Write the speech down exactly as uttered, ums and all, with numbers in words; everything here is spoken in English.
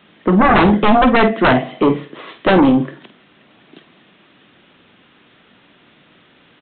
The woman in the red dress is stunning.